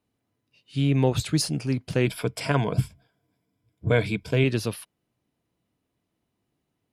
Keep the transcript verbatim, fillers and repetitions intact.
He most recently played for Tamworth, where he played as a